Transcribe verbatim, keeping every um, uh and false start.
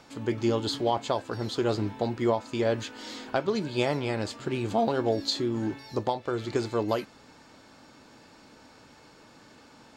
a big deal. Just watch out for him so he doesn't bump you off the edge. I believe Yan Yan is pretty vulnerable to the bumpers because of her light